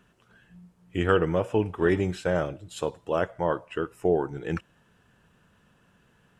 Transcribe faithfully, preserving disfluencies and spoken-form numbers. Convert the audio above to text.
He heard a muffled, grating sound and saw the black mark jerk forward and into